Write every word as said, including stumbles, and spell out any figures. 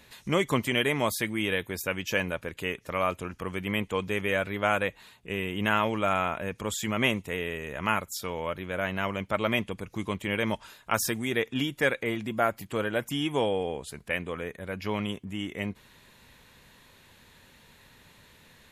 Noi continueremo a seguire questa vicenda perché tra l'altro il provvedimento deve arrivare eh, in aula eh, prossimamente, eh, a marzo arriverà in aula in Parlamento, per cui continueremo a seguire l'iter e il dibattito relativo, sentendo le ragioni di